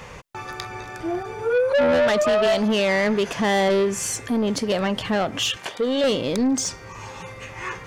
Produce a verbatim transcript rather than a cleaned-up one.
Move my T V in here because I need to get my couch cleaned.